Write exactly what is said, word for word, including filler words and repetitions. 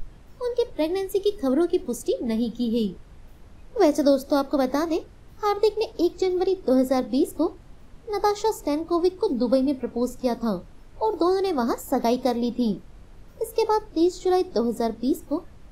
उनकी प्रेगनेंसी की खबरों की पुष्टि नहीं की है। वैसे दोस्तों आपको बता दें, हार्दिक ने एक जनवरी दो हज़ार बीस को नताशा स्टैनकोविक को दुबई में प्रपोज किया था और दोनों ने वहां सगाई कर ली थी। इसके बाद तीस जुलाई दो हज़ार बीस को